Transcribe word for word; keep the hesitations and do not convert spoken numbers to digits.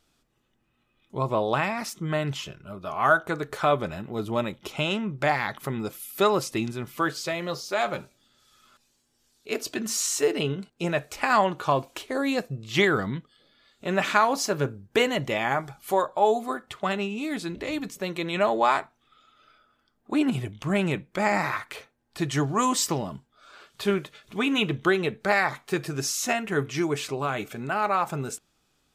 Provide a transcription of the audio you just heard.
Well, the last mention of the Ark of the Covenant was when it came back from the Philistines in First Samuel seven. It's been sitting in a town called Kiriath-Jearim in the house of Abinadab for over twenty years. And David's thinking, you know what? We need to bring it back to Jerusalem. To, we need to bring it back to, to the center of Jewish life and not off in this